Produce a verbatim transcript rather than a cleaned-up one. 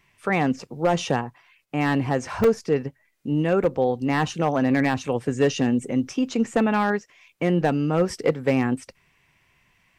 France, Russia, and has hosted notable national and international physicians in teaching seminars in the most advanced